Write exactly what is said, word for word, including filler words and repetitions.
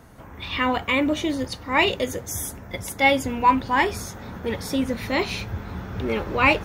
how it ambushes its prey is it's, it stays in one place when it sees a fish, and then it waits